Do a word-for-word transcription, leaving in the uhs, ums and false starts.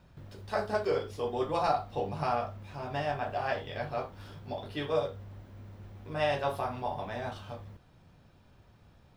ถ้าถ้าเกิดสมมติว่าผมพาพาแม่มาได้อย่างเงี้ยครับหมอคิดว่าแม่จะฟังหมอไหมครับ